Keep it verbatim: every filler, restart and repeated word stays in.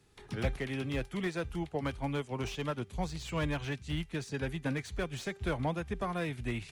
La Calédonie a tous les atouts pour mettre en œuvre le schéma de transition énergétique. C'est l'avis d'un expert du secteur mandaté par l'A F D.